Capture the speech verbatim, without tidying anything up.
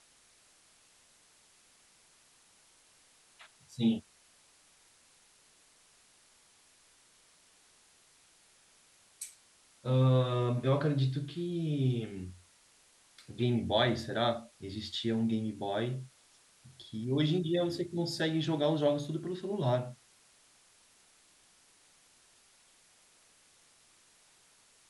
Sim. Ah, eu acredito que Game Boy, será? Existia um Game Boy que hoje em dia você consegue jogar os jogos tudo pelo celular.